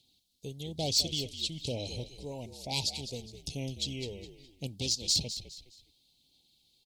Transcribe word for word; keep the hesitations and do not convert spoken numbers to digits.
The nearby city of Chuta had grown faster than Tangier, and business had